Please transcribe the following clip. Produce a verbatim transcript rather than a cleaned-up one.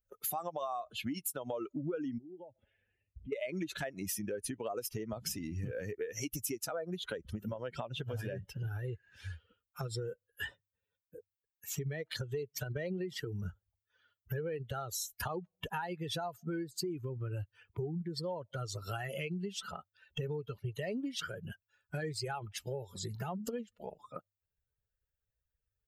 fangen wir an, Schweiz nochmal, Ueli Maurer. Die Englischkenntnisse sind ja jetzt überall das Thema gewesen. Hätten Sie jetzt auch Englisch geredet mit dem amerikanischen Präsidenten? Nein, nein. Also, Sie merken jetzt am Englisch um. Wenn das die Haupteigenschaft müsste sein von einem Bundesrat, dass er kein Englisch kann, der muss doch nicht Englisch können. Unsere Amtssprachen sind andere Sprachen.